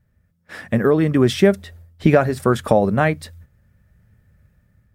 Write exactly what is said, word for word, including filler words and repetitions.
And early into his shift, he got his first call of the night.